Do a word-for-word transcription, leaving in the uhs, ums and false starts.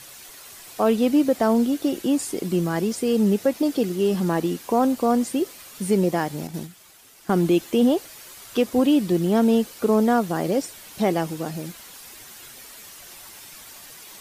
और ये भी बताऊंगी कि इस बीमारी से निपटने के लिए हमारी कौन कौन सी जिम्मेदारियां हैं। हम देखते हैं कि पूरी दुनिया में कोरोना वायरस फैला हुआ है।